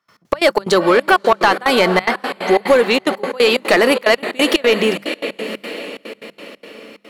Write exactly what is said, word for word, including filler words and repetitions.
குப்பைய கொஞ்சம் ஒழுங்கா போட்டாதான் என்ன, ஒவ்வொரு வீட்டு குப்பையையும் கிளறி கிளறி பிரிக்க வேண்டியிருக்கு.